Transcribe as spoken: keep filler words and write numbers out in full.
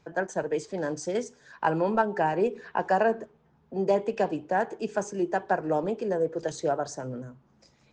dels serveis financers al món bancari a càrrec d'ètica, habitat i facilitat per l'O M I C i la Diputació de Barcelona.